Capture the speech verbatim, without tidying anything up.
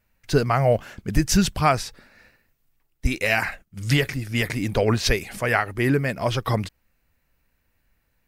taget mange år. Men det tidspres, det er virkelig, virkelig en dårlig sag for Jakob Ellemann også at komme